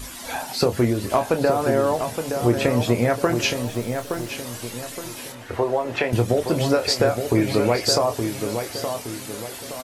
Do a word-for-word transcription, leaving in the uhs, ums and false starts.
So if we use the up and down so arrow, up and down we change the amperage. We change the amperage. If we want to change the voltage of that step, we use the right socket. We use the right socket.